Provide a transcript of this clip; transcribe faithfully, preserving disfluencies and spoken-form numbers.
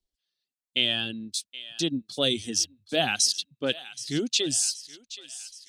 and didn't play his best. But Gooch is